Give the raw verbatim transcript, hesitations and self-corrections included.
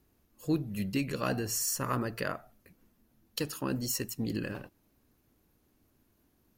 Route du Dégrad Saramacca, quatre-vingt-dix-sept mille.